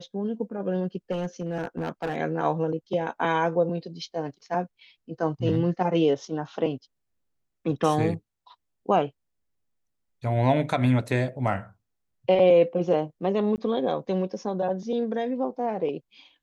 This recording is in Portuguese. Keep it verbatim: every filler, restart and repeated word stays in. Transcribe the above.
acho que o único problema que tem, assim, na, na praia, na orla ali, que a, a água é muito distante, sabe? Então tem Uhum. muita areia, assim, na frente. Então, Sei. uai, É um longo caminho até o mar. é, pois é, mas é muito legal. Tenho muitas saudades e em breve voltarei.